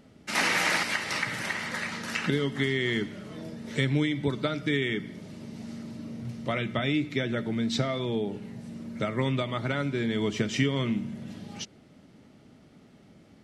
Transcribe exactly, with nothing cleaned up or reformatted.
Creo que es muy importante para el país que haya comenzado la ronda más grande de negociación